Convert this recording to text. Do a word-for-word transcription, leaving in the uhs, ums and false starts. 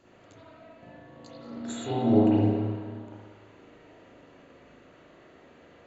в субботу